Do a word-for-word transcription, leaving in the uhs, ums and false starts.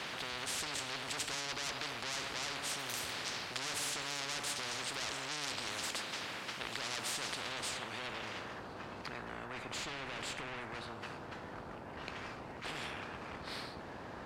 This season isn't just all about big bright lights and gifts and all that stuff. It's about the gift that God sent to us from heaven. And uh, we could share that story with them.